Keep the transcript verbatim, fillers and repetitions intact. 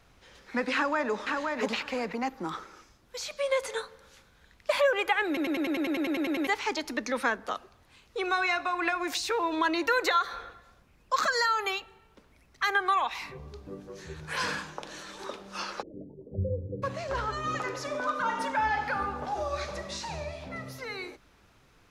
ما بيحاولوا حاولوا هاد الحكايه بيناتنا. ماشي بيناتنا، الحال وليد عمي بزاف حاجات تبدلوا في هاد الدار. يما ويابا ولاو يفشوا ماني دوجه وخلاوني انا نروح. فضيلة نمشي وما غادي معاكم. تمشي نمشي